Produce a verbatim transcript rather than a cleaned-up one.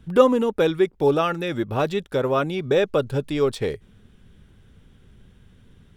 Abdominopelvic પોલાણને વિભાજિત કરવાની બે પદ્ધતિઓ છે.